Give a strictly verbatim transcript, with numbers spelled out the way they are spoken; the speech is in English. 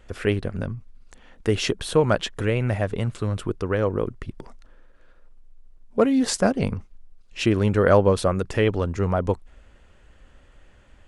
afraid of them. They ship so much grain they have influence with the railroad people. What are you studying? She leaned her elbows on the table and drew my book